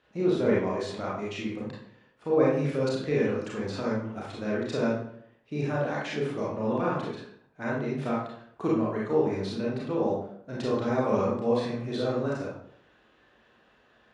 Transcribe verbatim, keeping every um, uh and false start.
He was very modest about the achievement, for when he first appeared at the twins' home after their return, he had actually forgotten all about it, and in fact could not recall the incident at all until Diavolo brought him his own letter.